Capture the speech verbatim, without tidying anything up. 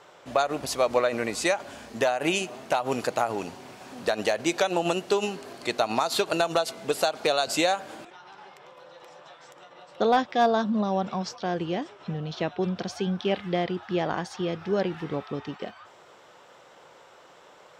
Baru sepak bola Indonesia dari tahun ke tahun. Dan jadikan momentum kita masuk enam belas besar Piala Asia. Setelah kalah melawan Australia, Indonesia pun tersingkir dari Piala Asia dua ribu dua puluh tiga.